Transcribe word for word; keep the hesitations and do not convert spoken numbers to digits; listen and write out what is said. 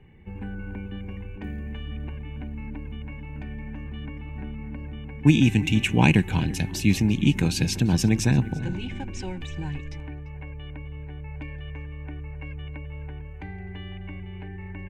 We even teach wider concepts using the ecosystem as an example. A leaf absorbs light.